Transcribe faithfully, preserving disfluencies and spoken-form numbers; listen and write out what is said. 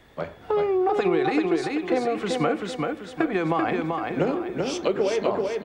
Why? Why? Nothing really. Nothing really. Came in for a smoke. For a smoke. Hope you don't mind. Hope you don't mind. No, no. Smoke away, smoke away.